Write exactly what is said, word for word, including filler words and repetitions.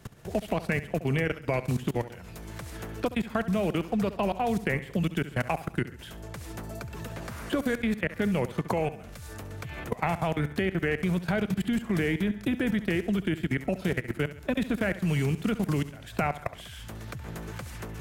opslagtanks op Bonaire gebouwd moesten worden. Dat is hard nodig omdat alle oude tanks ondertussen zijn afgekeurd. Zover is het echter nooit gekomen. Door aanhoudende tegenwerking van het huidige bestuurscollege is B B T ondertussen weer opgeheven en is de vijftien miljoen teruggevloeid naar de staatskas.